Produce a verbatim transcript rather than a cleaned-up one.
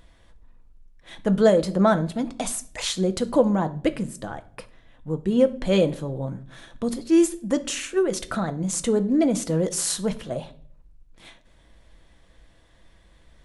The blow to the management, especially to Comrade Bickersdyke, will be a painful one, but it is the truest kindness to administer it swiftly.